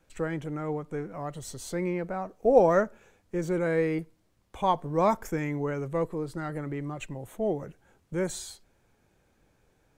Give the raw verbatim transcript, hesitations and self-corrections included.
trying to know what the artist is singing about? Or is it a pop rock thing where the vocal is now going to be much more forward? This